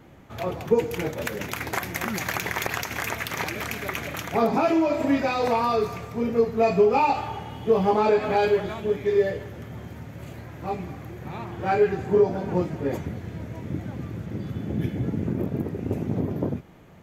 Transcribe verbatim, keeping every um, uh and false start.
और और हर वो सुविधा वहाँ स्कूल में उपलब्ध होगा जो हमारे प्राइवेट स्कूल के लिए हम प्राइवेट स्कूलों को खोजते हैं।